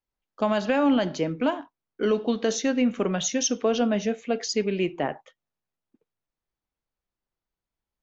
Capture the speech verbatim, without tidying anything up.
Com es veu en l'exemple, l'ocultació d'informació suposa major flexibilitat.